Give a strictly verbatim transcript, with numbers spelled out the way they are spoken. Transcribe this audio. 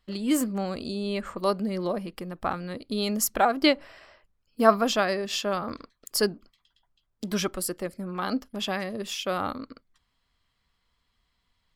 реалізму і холодної логіки, напевно. І насправді я вважаю, що це дуже позитивний момент. Вважаю, що